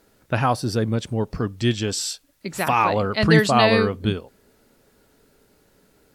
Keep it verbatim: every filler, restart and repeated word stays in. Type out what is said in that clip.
the House is a much more prodigious exactly. filer, and pre-filer no, of bill.